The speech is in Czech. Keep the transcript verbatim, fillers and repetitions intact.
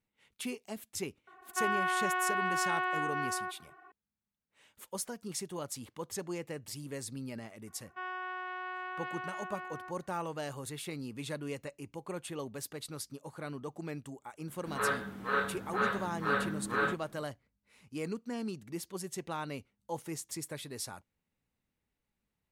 či F tři v ceně šest set sedmdesát euro měsíčně. V ostatních situacích potřebujete dříve zmíněné edice. Pokud naopak od portálového řešení vyžadujete i pokročilou bezpečnostní ochranu dokumentů a informací či auditování činnosti uživatele, je nutné mít k dispozici plány Office tři sta šedesát.